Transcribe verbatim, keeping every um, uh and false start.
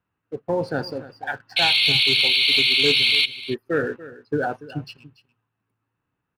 The process of attracting people to the religion is referred to as teaching.